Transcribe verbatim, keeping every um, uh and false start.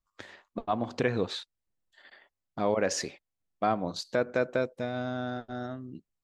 Vamos, tres dos. Ahora sí. Vamos. Ta, ta, ta, ta.